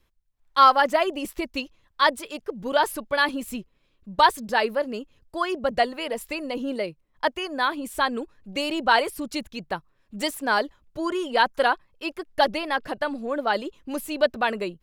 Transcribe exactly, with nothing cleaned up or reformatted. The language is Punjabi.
ਆਵਾਜਾਈ ਦੀ ਸਥਿਤੀ ਅੱਜ ਇੱਕ ਬੁਰਾ ਸੁਪਨਾ ਹੀ ਸੀ। ਬੱਸ ਡਰਾਈਵਰ ਨੇ ਕੋਈ ਬਦਲਵੇਂ ਰਸਤੇ ਨਹੀਂ ਲਏ ਅਤੇ ਨਾ ਹੀ ਸਾਨੂੰ ਦੇਰੀ ਬਾਰੇ ਸੂਚਿਤ ਕੀਤਾ, ਜਿਸ ਨਾਲ ਪੂਰੀ ਯਾਤਰਾ ਇੱਕ ਕਦੇ ਨਾ ਖ਼ਤਮ ਹੋਣ ਵਾਲੀ ਮੁਸੀਬਤ ਬਣ ਗਈ।